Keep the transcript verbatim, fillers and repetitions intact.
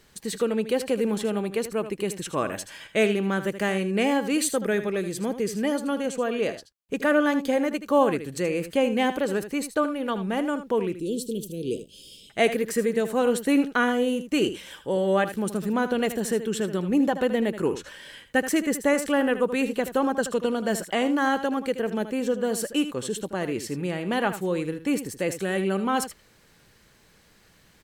στις οικονομικές και δημοσιονομικές προοπτικές της χώρας. Έλλειμμα δεκαεννέα δισεκατομμύρια στον προϋπολογισμό της Νέας Νότιας Ουαλίας. Η Κάρολαϊν Κέννεντι, κόρη του Τζέι Εφ Κέι, νέα πρεσβευτής των Ηνωμένων Πολιτειών στην Αυστραλία. Έκρηξη βιντεοφόρου στην Αϊτή. Ο αριθμός των θυμάτων έφτασε τους εβδομήντα πέντε νεκρούς. Ταξί της Τέσλα ενεργοποιήθηκε αυτόματα, σκοτώνοντας ένα άτομο και τραυματίζοντας είκοσι στο Παρίσι. Μία ημέρα αφού ο ιδρυτής της Τέσλα, Elon Musk,